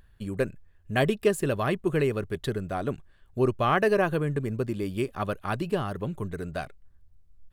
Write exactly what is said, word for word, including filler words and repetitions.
யுடன் நடிக்க சில வாய்ப்புகளை அவர் பெற்றிருந்தாலும், ஒரு பாடகராக வேண்டும் என்பதிலேயே அவர் அதிக ஆர்வம் கொண்டிருந்தார்.